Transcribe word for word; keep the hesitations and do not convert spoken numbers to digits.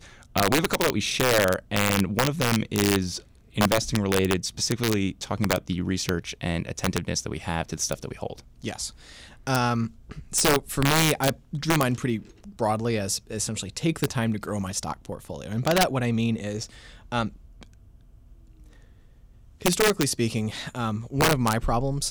Uh, we have a couple that we share, and one of them is investing related, specifically talking about the research and attentiveness that we have to the stuff that we hold. Yes. Um, so for me, I drew mine pretty broadly as essentially take the time to grow my stock portfolio. And by that, what I mean is, um, historically speaking, um, one of my problems